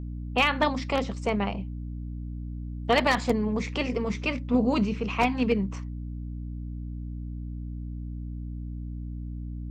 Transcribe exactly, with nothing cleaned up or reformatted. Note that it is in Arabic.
هي عندها مشكلة شخصية معايا. غالبًا عشان مشكلة مشكلة وجودي في الحياة إني بنت.